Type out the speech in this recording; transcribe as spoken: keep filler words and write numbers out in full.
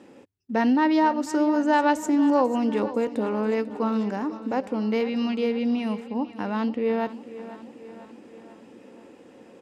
Bannabyabusuubuzi abasinga obungi okwetooloola eggwanga batunda ebimuli ebimyufu abantu bye